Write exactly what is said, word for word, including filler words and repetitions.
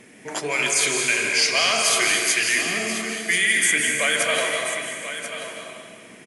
Koalition in Schwarz für die C D U wie für die Beifahrer.